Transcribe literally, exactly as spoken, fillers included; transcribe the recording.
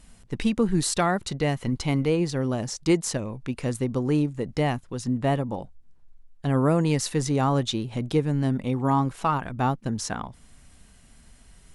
The people who starved to death in ten days or less did so because they believed that death was inevitable. An erroneous physiology had given them a wrong thought about themselves.